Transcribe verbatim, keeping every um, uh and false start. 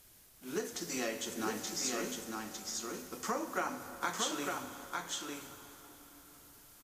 lived to the age of ninety-three. The program actually, program actually